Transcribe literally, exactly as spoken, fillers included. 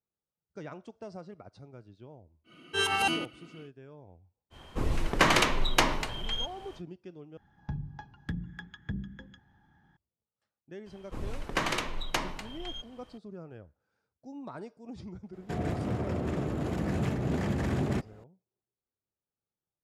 그러니까 양쪽 다 사실 마찬가지죠. 없으셔야 돼요. 너무 재밌게 놀면 내일 생각해요? 분명히 꿈 같은 소리 하네요. 꿈 많이 꾸는 인간들은